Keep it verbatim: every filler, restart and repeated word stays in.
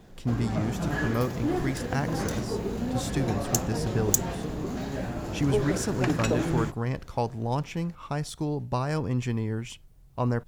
can be used to promote increased access to students with disabilities. She was recently funded for a grant called Launching High School Bioengineers on their